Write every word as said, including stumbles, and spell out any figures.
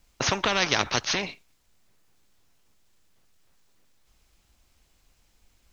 손가락이 아팠지?